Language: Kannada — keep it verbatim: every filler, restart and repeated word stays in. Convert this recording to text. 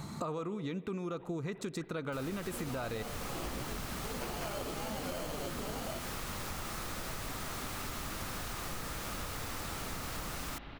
ಅವರು ಎಂಟು ನೂರಕ್ಕೂ ಹೆಚ್ಚು ಚಿತ್ರಗಳಲ್ಲಿ ನಟಿಸಿದ್ದಾರೆ.